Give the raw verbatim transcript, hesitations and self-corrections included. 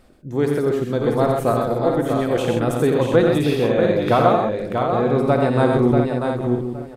dwudziestego siódmego marca o godzinie osiemnastej odbędzie się gala, gala rozdania nagród